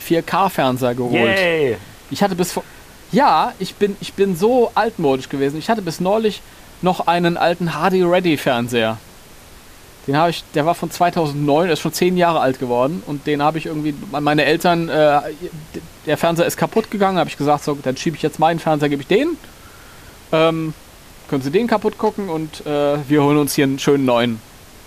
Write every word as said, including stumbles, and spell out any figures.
vier K-Fernseher geholt. Yay. Ich hatte bis vor... Ja, ich bin, ich bin so altmodisch gewesen. Ich hatte bis neulich noch einen alten H D-Ready-Fernseher. Den habe ich, der war von zweitausendneun, der ist schon zehn Jahre alt geworden. Und den habe ich irgendwie, meine Eltern, äh, der Fernseher ist kaputt gegangen. habe ich gesagt, so, dann schiebe ich jetzt meinen Fernseher, gebe ich den. Ähm, können Sie den kaputt gucken und äh, wir holen uns hier einen schönen neuen.